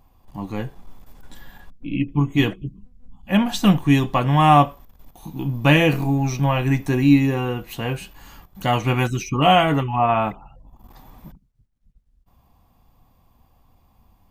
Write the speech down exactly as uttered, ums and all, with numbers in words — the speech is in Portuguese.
ok? E porquê? É mais tranquilo, pá, não há berros, não há gritaria, percebes? Porque há os bebés a chorar, não há.